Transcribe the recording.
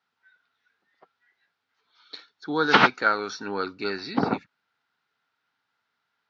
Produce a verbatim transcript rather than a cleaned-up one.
Twala takeṛṛust n urgaz-is ifessi.